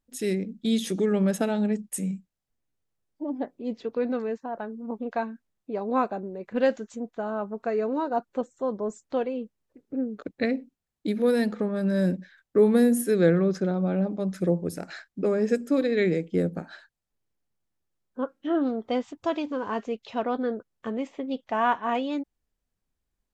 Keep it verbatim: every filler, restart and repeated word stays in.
그치? 이 죽을 놈의 사랑을 했지. 이 죽을 놈의 사랑 뭔가 영화 같네. 그래도 진짜 뭔가 영화 같았어. 너 스토리. 음, 그래? 이번엔 그러면은 로맨스 멜로 드라마를 한번 들어보자. 너의 스토리를 얘기해봐. 내 스토리는 아직 결혼은 안 했으니까 아이엔